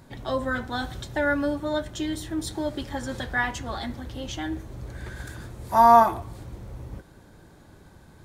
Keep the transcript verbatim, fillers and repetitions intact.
overlooked the removal of Jews from school because of the gradual implication? Uh,